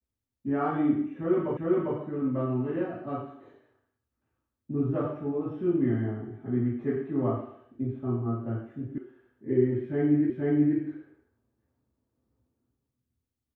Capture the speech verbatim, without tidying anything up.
Yani şöyle bak şöyle bakıyorum ben olaya, artık mızrak çuvala sığmıyor yani. Hani bir tepki var insanlarda. Çünkü e, sen gidip sen gidip